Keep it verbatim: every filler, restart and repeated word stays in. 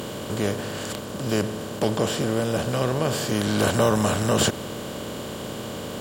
que de poco sirven las normas si las normas no se